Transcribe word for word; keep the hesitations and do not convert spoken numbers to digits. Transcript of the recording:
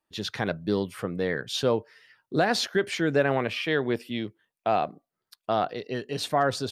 just kind of build from there. So last scripture that I want to share with you, um, uh, as far as this